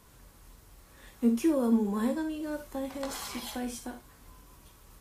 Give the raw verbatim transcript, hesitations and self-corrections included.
今日はもう前髪が大変失敗した。